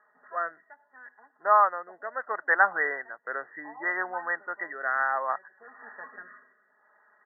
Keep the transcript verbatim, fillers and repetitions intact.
Cuando, no, no, nunca me corté las venas, pero sí llegué a un momento que lloraba.